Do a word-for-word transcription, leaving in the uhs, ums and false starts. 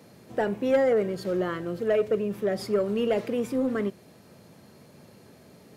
Estampida de venezolanos, la hiperinflación ni la crisis humanitaria